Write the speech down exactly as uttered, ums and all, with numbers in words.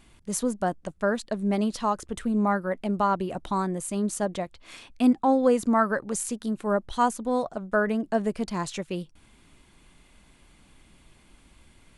This was but the first of many talks between Margaret and Bobby upon the same subject, and always Margaret was seeking for a possible averting of the catastrophe.